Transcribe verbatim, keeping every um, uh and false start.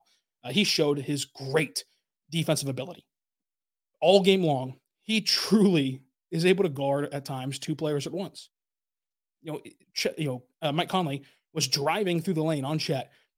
Uh, he showed his great defensive ability all game long. He truly is able to guard at times two players at once. You know, Ch- you know, uh, Mike Conley was driving through the lane on Chet,